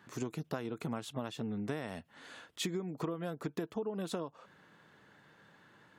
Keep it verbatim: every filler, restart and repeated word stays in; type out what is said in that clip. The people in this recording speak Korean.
부족했다 이렇게 말씀을 하셨는데 지금 그러면 그때 토론에서